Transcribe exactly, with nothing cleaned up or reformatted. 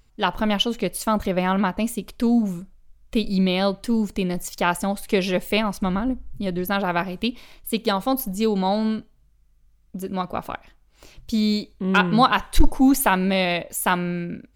la première chose que tu fais en te réveillant le matin, c'est que tu ouvres tes emails, tu ouvres tes notifications. Ce que je fais en ce moment, là, il y a deux ans, j'avais arrêté, c'est qu'en fond, tu dis au monde, dites-moi quoi faire. Puis, mm. à, moi, à tout coup, ça me, ça me,